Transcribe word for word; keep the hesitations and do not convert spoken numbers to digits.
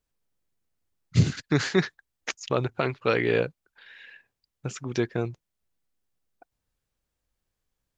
Das war eine Fangfrage, ja. Hast du gut erkannt.